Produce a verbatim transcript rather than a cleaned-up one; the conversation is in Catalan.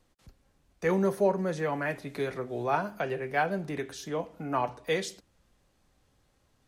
Té una forma geomètrica irregular allargada en direcció nord-est.